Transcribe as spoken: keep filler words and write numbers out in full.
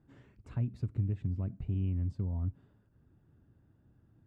types of conditions like pain and so on,